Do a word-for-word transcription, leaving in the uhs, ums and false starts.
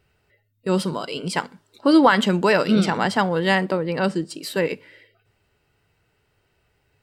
有什么影响，或是完全不会有影响吗？嗯、像我现在都已经二十几岁，